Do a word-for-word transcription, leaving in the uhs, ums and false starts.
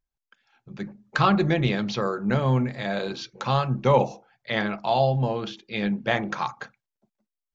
The condominiums are known as Con Do and almost in Bangkok.